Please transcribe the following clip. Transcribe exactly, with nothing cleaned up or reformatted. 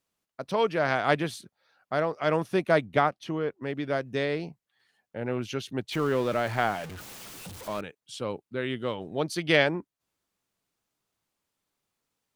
I told you I had, I just, I don't, I don't think I got to it maybe that day, and it was just material that I had on it. So there you go. Once again,